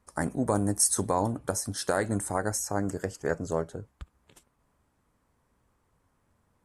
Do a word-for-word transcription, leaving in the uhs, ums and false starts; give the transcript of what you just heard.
Ein U-Bahn-Netz zu bauen, das den steigenden Fahrgastzahlen gerecht werden sollte.